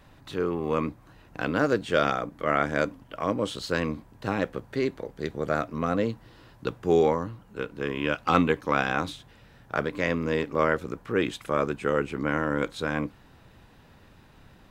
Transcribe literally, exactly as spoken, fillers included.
to um, another job where I had almost the same type of people, people without money, the poor, the, the uh, underclass. I became the lawyer for the priest, Father George Romero at San